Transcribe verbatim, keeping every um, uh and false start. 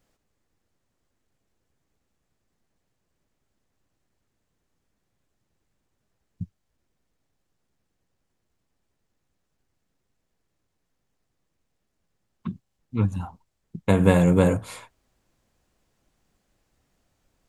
Esatto. È vero, è vero.